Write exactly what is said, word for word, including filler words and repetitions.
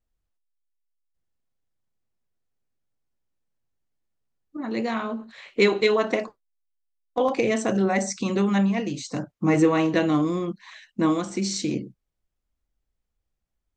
Ah, legal. Eu, eu até coloquei essa The Last Kingdom na minha lista, mas eu ainda não não assisti.